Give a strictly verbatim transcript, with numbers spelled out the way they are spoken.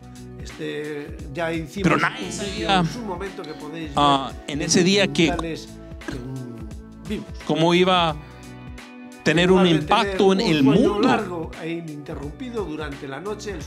Este, ya hicimos Pero nadie un vídeo en su momento que podéis uh, ver en ese día que, que cómo iba a tener un impacto tener un en el mundo. Largo e ininterrumpido durante la noche. El